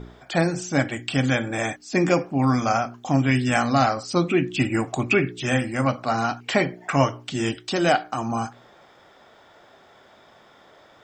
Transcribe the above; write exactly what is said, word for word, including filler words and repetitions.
ten cent kilene Singapore la konde yan la so tu ji yo ku tu je yo ba ta tek tro ki kile ama